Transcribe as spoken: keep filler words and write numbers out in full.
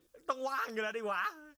ต้องว่างอยู่แล้วดิวะ